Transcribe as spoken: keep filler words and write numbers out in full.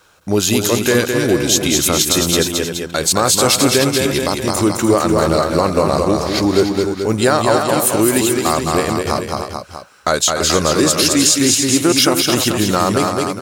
Musik und der Modestil fasziniert. Als Masterstudent die Debattenkultur an meiner Londoner Hochschule und ja auch die fröhlichen Abende im Pub. Als Journalist schließlich die wirtschaftliche Dynamik